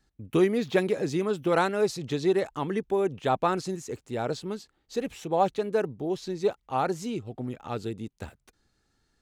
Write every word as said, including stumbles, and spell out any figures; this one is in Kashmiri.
دوٚیمِس جنگہِ عظیمس دوران ٲسۍ جٔزیٖرٕ عملی پٲٹھۍ جاپان سٕنٛدِس اختیارس منٛز، صرف سبھاش چندر بوس سٕنٛزِ عارضی حُکم آزٲدی تحت۔